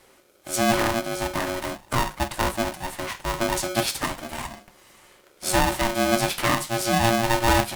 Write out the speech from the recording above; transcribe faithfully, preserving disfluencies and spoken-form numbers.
Sie haben diese Bande auch getroffen und dafür versprochen, dass sie dicht halten werden. So verdienen sich Cards wie Sie eine Politik